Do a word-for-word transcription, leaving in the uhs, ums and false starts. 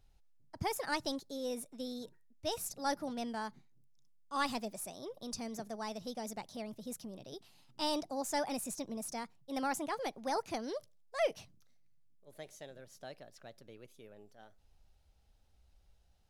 a person I think is the best local member I have ever seen in terms of the way that he goes about caring for his community, and also an assistant minister in the Morrison government. Welcome, Luke. Well, thanks, Senator Stoker. It's great to be with you. And uh,